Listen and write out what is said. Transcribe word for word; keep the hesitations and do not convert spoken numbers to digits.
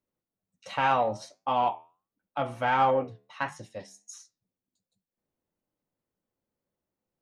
cows are avowed pacifists.